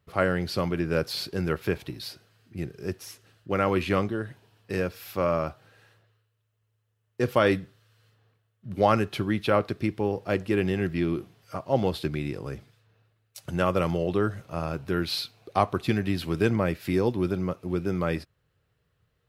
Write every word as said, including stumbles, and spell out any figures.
hiring somebody that's in their fifties. You know, it's when I was younger, if uh, if I wanted to reach out to people, I'd get an interview uh, almost immediately. Now that I'm older, uh, there's opportunities within my field, within my, within my